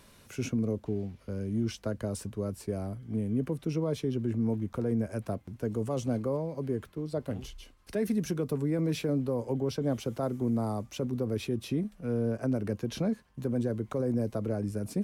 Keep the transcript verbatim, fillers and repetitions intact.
w przyszłym roku już taka sytuacja nie, nie powtórzyła się i żebyśmy mogli kolejny etap tego ważnego obiektu zakończyć. W tej chwili przygotowujemy się do ogłoszenia przetargu na przebudowę sieci energetycznych i to będzie jakby kolejny etap realizacji.